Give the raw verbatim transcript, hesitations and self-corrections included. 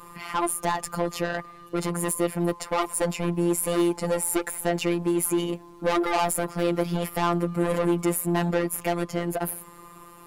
Hallstatt culture, which existed from the twelfth century B C to the sixth century B C. Wonga also claimed that he found the brutally dismembered skeletons of